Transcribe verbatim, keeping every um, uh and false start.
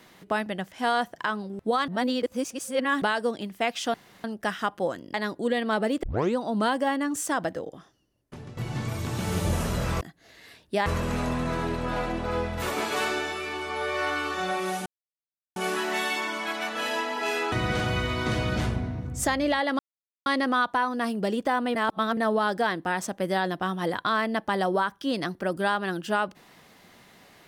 Department of Health ang one manitis na bagong infection kahapon. Ang ulan ng mga balita ngayong umaga ng Sabado. Yan. Sa nilalaman ng mga pangunahing balita, may mga nawagan para sa federal na pamahalaan na palawakin ang programa ng job